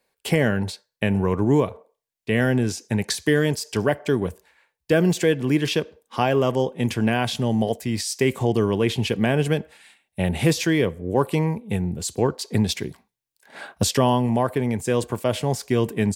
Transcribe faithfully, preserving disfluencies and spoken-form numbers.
Cairns, and Rotorua. Darren is an experienced director with demonstrated leadership, high-level international multi-stakeholder relationship management, and history of working in the sports industry. A strong marketing and sales professional skilled in